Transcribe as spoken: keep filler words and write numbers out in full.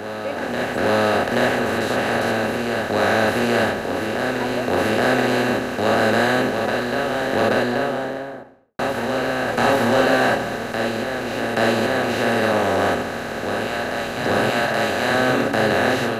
أيام شهر رمضان وهي أيام العشر